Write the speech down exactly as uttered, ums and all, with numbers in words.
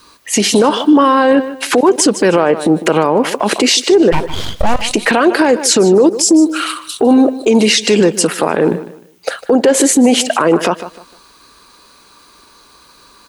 sich nochmal vorzubereiten drauf, auf die Stille, die Krankheit zu nutzen, um in die Stille zu fallen. Und das ist nicht einfach.